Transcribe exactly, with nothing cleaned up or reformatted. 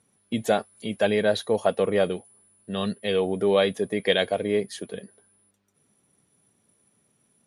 Hitza italierazko jatorria du, non edo gudua hitzetik erakarri zuten.